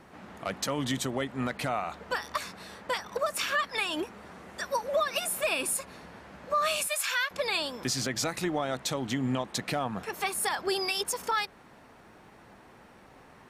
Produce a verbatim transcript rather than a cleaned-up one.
I told you to wait in the car. But... but what's happening? What is this? Why is this happening? This is exactly why I told you not to come. Professor, we need to find...